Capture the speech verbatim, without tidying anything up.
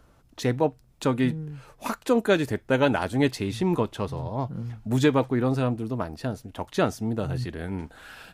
제법 저기 음. 확정까지 됐다가 나중에 재심 거쳐서 음. 무죄 받고 이런 사람들도 많지 않습니다. 적지 않습니다, 사실은. 음.